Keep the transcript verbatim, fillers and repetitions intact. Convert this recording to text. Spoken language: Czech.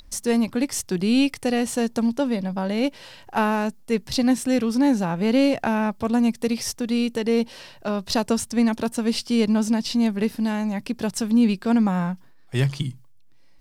Existuje několik studií, které se tomuto věnovaly a ty přinesly různé závěry a podle některých studií tedy uh, přátelství na pracovišti jednoznačně vliv na nějaký pracovní výkon má. A jaký?